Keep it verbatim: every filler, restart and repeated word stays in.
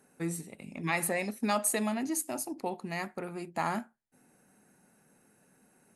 Pois é, mas aí no final de semana descansa um pouco, né? Aproveitar.